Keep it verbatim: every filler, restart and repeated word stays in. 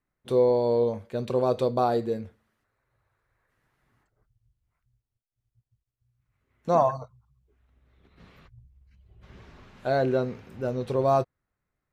che hanno trovato a Biden. No, eh, li han- li hanno trovato.